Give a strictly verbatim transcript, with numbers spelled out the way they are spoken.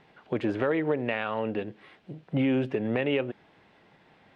which is very renowned and used in many of the